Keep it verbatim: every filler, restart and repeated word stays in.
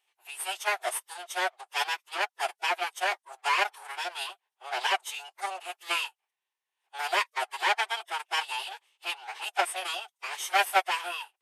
विजेच्या वस्तूंच्या दुकानातल्या परताव्याच्या उदार धोरणाने मला जिंकून घेतले. मला अदलाबदल करता येईल हे माहीत असणे आश्वासक आहे.